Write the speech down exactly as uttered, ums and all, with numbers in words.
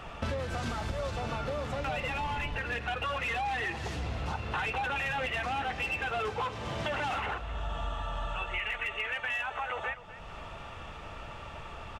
San Mateo, San Mateo, San Mateo. Ya van a interceptar dos unidades. Ahí va a salir a Villanueva, la clínica Salucó. No, ciérreme, ciérreme, a Palopero.